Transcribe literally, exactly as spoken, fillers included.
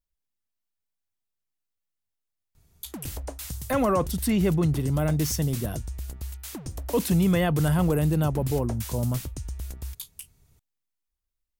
E nwere ọtụtụ ihe bụ njirimara ndị Senegal. Otu n'ime ya bụ na ha nwere ndị na-agba bọọlụ nke ọma.